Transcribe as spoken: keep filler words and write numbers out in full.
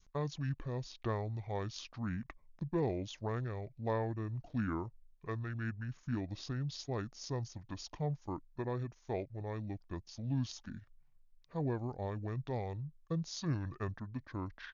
As we passed down the high street, the bells rang out loud and clear, and they made me feel the same slight sense of discomfort that I had felt when I looked at Zaluski. However, I went on, and soon entered the church